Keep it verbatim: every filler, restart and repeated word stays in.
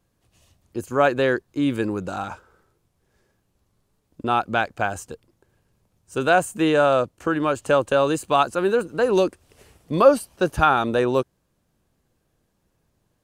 It's right there even with the eye, not back past it. So that's the uh, pretty much telltale. These spots, I mean, they look, most of the time they look